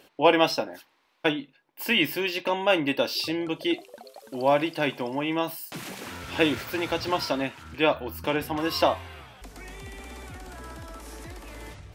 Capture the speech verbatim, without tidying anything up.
終わりましたね。はい、つい数時間前に出た新武器終わりたいと思います。はい、普通に勝ちましたね。ではお疲れ様でした。